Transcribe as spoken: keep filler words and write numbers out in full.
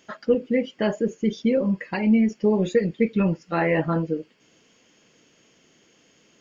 Nachdrücklich, dass es sich hier um keine historische Entwicklungsreihe handelt.